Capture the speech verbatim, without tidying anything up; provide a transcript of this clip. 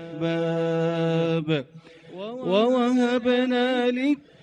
الأحباب ووهبنا لك